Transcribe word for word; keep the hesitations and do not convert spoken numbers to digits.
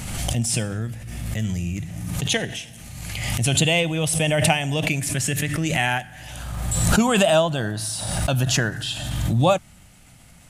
and serve and lead the church. And so today we will spend our time looking specifically at who are the elders of the church? What